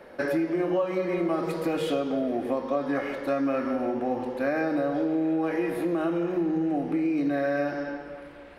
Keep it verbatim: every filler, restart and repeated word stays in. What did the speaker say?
بغير ما اكتسبوا فقد احتملوا بهتانا وإثما مبينا.